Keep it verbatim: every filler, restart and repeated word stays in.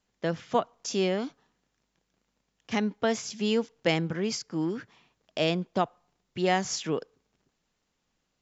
The Frontier, Compassvale Primary School and Tobias Road